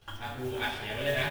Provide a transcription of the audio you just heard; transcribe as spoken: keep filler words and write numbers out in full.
อ่ะครูอัดเสียงไว้เลยนะ